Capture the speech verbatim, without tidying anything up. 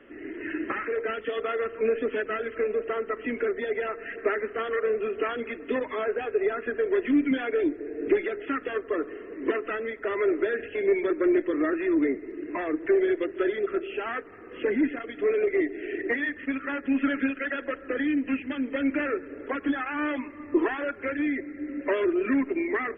आखिरकार चौदह अगस्त उन्नीस सौ सैंतालीस को हिंदुस्तान तकसीम कर दिया गया। पाकिस्तान और हिंदुस्तान की दो आजाद रियासतें वजूद में आ गई जो यकसा तौर पर बरतानवी कॉमनवेल्थ की मेंबर बनने पर राजी हो गई। और फिर मेरे बदतरीन खदशात सही साबित होने लगे। एक फिरका दूसरे फिरके का बदतरीन दुश्मन बनकर कत्ले आम, गारतगरी और लूट मार